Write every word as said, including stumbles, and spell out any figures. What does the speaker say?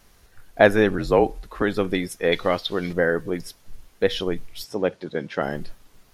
As a result, the crews of these aircraft were invariably specially selected and trained.